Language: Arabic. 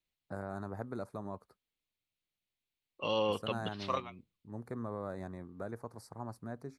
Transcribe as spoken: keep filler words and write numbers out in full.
آه، انا بحب الافلام اكتر. اه، بس طب انا يعني بتتفرج على ممكن ما بقى يعني بقالي فتره الصراحه ما سمعتش.